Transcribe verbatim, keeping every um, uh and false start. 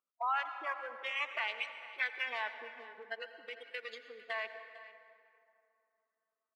और क्या बोलते हैं टाइमिंग क्या-क्या है आपकी फ़िल्म की? मतलब सुबह कितने बजे खुलता है?